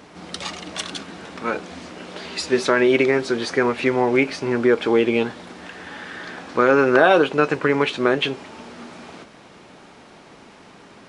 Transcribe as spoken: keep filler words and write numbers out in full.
But he's been starting to eat again, so just give him a few more weeks and he'll be up to weight again. But other than that, there's nothing pretty much to mention.